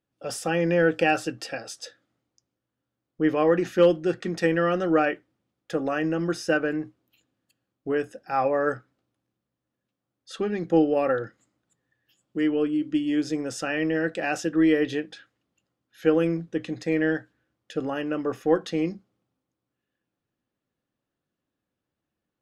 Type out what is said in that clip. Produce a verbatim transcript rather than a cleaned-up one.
A cyanuric acid test. We've already filled the container on the right to line number seven with our swimming pool water. We will be using the cyanuric acid reagent, filling the container to line number fourteen.